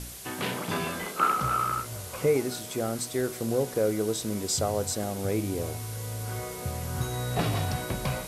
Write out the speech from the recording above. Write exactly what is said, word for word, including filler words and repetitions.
Hey, this is John Stewart from Wilco. You're listening to Solid Sound Radio.